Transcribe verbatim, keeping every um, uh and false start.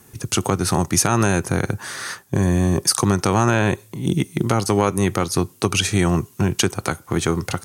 I te przykłady są opisane, te yy, skomentowane i bardzo ładnie i bardzo dobrze się ją czyta, tak powiedziałbym, praktycznie.